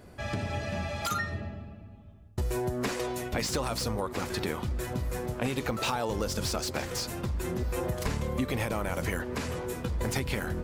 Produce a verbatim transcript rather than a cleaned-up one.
I still have some work left to do. I need to compile a list of suspects. You can head on out of here. And take care.